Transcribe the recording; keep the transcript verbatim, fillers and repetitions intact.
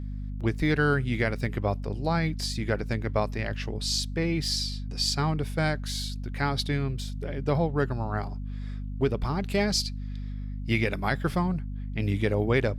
With theater, you got to think about the lights, you got to think about the actual space, the sound effects, the costumes, the, the whole rigmarole. With a podcast, you get a microphone and you get a way to